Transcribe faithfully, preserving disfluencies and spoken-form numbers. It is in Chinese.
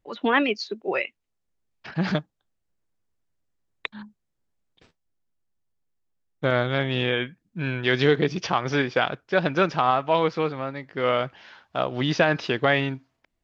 我从来没吃过哎。对，那你嗯有机会可以去尝试一下，这很正常啊。包括说什么那个呃武夷山铁观音